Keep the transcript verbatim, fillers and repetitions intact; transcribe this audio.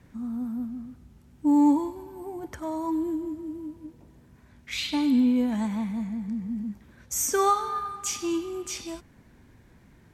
梧桐山远锁清秋，